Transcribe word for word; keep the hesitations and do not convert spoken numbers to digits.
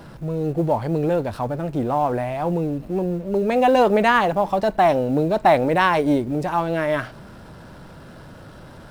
มึงกูบอกให้มึงเลิกกับเขาไปตั้งกี่รอบแล้วมึงมึงมึงแม่งก็เลิกไม่ได้แล้วเพราะเขาจะแต่งมึงก็แต่งไม่ได้อีกมึงจะเอายังไงอะ